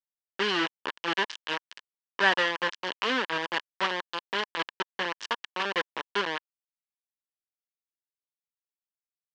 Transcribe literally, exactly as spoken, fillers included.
rather than the error that one may make in such wonderful doing.